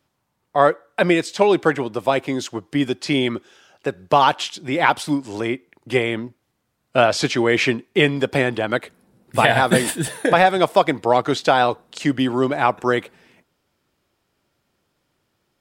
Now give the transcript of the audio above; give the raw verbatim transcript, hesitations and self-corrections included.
Are I mean, it's totally predictable the Vikings would be the team that botched the absolute late game uh, situation in the pandemic by yeah. having by having a fucking Bronco-style Q B room outbreak